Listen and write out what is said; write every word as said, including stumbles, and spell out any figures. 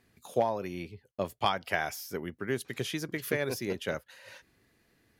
quality of podcasts that we produce because she's a big fan of C H F.